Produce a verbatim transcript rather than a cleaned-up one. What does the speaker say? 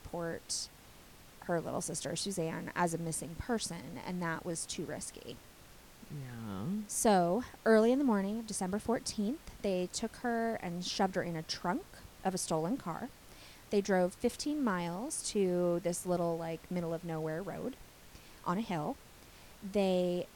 report her little sister, Suzanne, as a missing person, and that was too risky. Yeah. So, early in the morning of December fourteenth, they took her and shoved her in a trunk of a stolen car. They drove fifteen miles to this little, like, middle of nowhere road on a hill. They